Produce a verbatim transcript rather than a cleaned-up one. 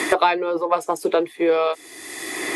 rein oder sowas, was du dann für